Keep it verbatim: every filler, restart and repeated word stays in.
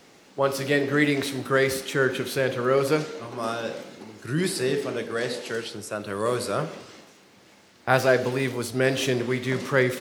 Once again, greetings from Grace Church of Santa Rosa. Nochmal Grüße von der Grace Church in Santa Rosa. As I believe was mentioned, we do pray for